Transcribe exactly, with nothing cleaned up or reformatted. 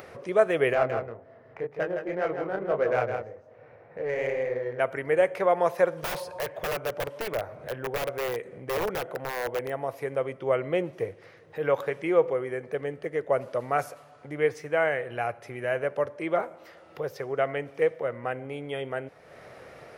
deportiva de verano, que este año tiene algunas novedades. Eh, la primera es que vamos a hacer dos escuelas deportivas en lugar de, de una, como veníamos haciendo habitualmente. El objetivo, pues evidentemente, que cuanto más diversidad en las actividades deportivas, pues seguramente pues más niños y más